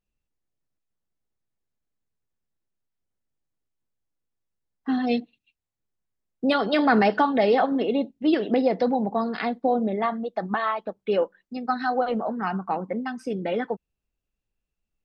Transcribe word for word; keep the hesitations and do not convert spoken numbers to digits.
Hay. nhưng nhưng mà mấy con đấy ông nghĩ đi, ví dụ bây giờ tôi mua một con iPhone mười lăm đi tầm ba chục triệu, nhưng con Huawei mà ông nói mà có tính năng xịn đấy là cũng